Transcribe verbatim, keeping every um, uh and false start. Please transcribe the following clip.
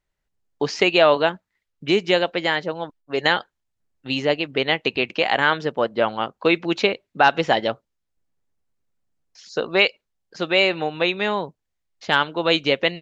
उससे क्या होगा, जिस जगह पे जाना चाहूंगा बिना वीजा के बिना टिकट के आराम से पहुंच जाऊंगा, कोई पूछे वापस आ जाओ। सुबह सुबह मुंबई में हो, शाम को भाई जापान